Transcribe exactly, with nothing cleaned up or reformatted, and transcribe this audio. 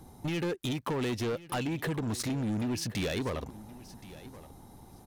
പിന്നീട് ഈ കോളേജ് അലിഗഡ് മുസ്ലിം യൂണിവേഴ്സിറ്റിയായി വളർന്നു.